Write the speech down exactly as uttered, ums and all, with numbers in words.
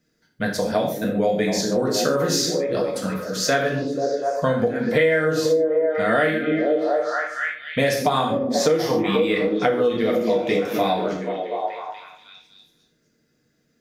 mental health and well-being support service, available twenty-four seven, Chromebook repairs, all right? Mastbomb social media, I really do have to update the following.